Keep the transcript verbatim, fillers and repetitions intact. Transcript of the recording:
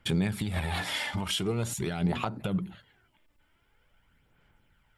عشان هي فيها يعني برشلونة س- يعني حتى ب...